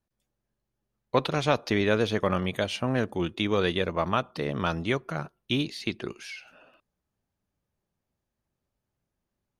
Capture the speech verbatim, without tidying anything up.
Otras actividades económicas son el cultivo de yerba mate, mandioca y citrus.